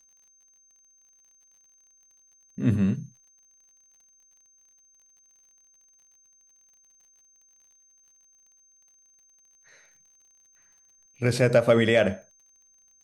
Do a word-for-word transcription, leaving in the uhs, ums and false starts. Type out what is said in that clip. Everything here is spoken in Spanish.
Ujú. Receta familiar.